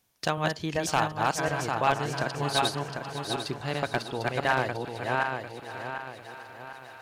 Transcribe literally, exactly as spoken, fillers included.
เจ้าหน้าที่และศาลรัฐเห็นว่าเนื่องจากโทษสูงจึงให้ประกันตัวไม่ได้